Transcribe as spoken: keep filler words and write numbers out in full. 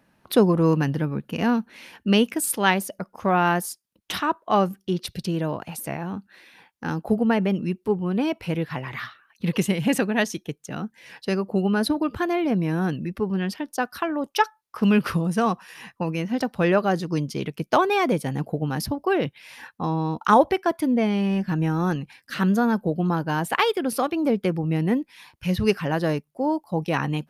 쪽으로 만들어 볼게요. Make a slice across top of each potato 했어요. 어 고구마의 맨 윗부분에 배를 갈라라. 이렇게 세 해석을 할 수 있겠죠. 저희가 고구마 속을 파내려면 윗부분을 살짝 칼로 쫙 금을 그어서 거기에 살짝 벌려 가지고 인제 이렇게 떠내야 되잖아요, 고구마 속을. 어 아웃백 같은 데 가면 감자나 고구마가 사이드로 서빙될 때 보면은 배 속이 갈라져 있고 거기 안에